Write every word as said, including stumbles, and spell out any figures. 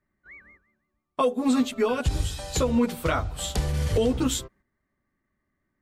Alguns antibióticos são muito fracos, outros